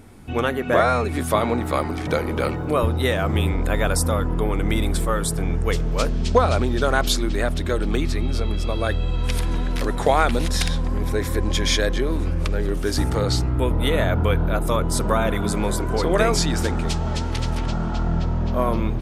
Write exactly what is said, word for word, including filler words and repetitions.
When I get back... Well, if you find one, you find one. If you don't, you don't. Well, yeah, I mean, I gotta start going to meetings first and... Wait, what? Well, I mean, you don't absolutely have to go to meetings. I mean, it's not like a requirement. If they fit into your schedule, I know you're a busy person. Well, yeah, but I thought sobriety was the most important thing. So what thing. else are you thinking? Um...